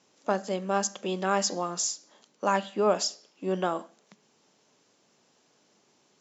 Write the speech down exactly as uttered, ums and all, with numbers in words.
But they must be nice ones, like yours, you know.